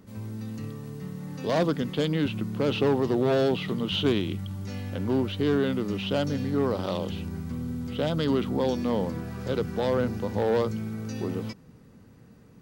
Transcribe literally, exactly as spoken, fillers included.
Lava continues to press over the walls from the sea and moves here into the Sammy Miura house. Sammy was well known, head of Bar in Pahoa, was a